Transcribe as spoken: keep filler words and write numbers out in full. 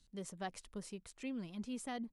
This vexed Pussy extremely, and he said,